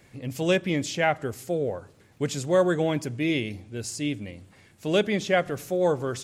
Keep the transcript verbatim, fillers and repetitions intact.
in Philippians chapter four, which is where we're going to be this evening. Philippians chapter four, verse